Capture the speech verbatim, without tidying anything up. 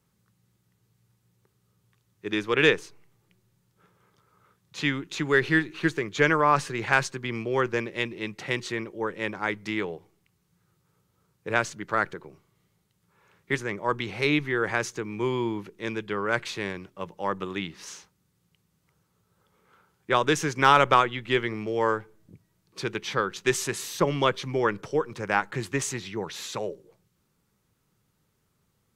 It is what it is. To, to where, here, here's the thing, generosity has to be more than an intention or an ideal. It has to be practical. Here's the thing, our behavior has to move in the direction of our beliefs. Y'all, this is not about you giving more to the church. This is so much more important to that because this is your soul.